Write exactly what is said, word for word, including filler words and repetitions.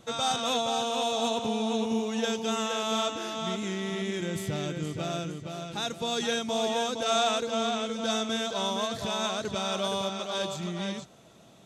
بلا بوی غم میرسد بر حرفای مادر اون دم آخر برام عجیب